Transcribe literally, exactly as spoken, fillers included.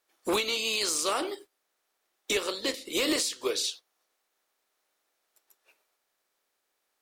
Win iyi-yeẓẓan iɣellet yal aseggas.